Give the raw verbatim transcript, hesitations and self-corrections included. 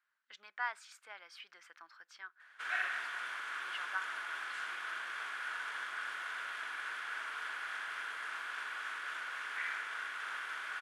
Je n'ai pas assisté à la suite de cet entretien. Les gendarmes m'ont tué.